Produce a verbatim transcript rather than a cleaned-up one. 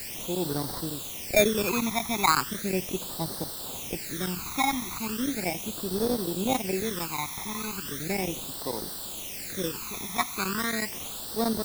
خروج خروج ايه الحاجات اللي اعطيته l'équipe française. Le seul livre intitulé Les merveilleuses aventures de Mary Pickle. C'est exactement